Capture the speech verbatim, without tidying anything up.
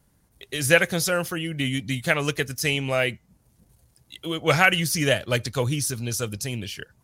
Is that a concern for you? Do you do you kind of look at the team like, well, how do you see that, like the cohesiveness of the team this year?